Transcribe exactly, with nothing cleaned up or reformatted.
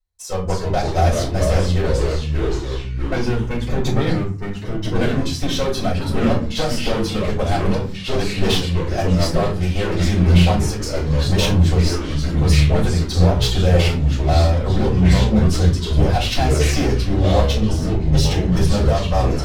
So welcome back, guys. Nice to have you. Thanks, thanks for coming. We're going to interesting show tonight because we're not just going to look at what happened with the commission and the start of the hearing in the one sixty commission, which was, was wonderful to watch today. Uh, a real moment. So if you have a chance to see it, you're watching history. There's no doubt about it.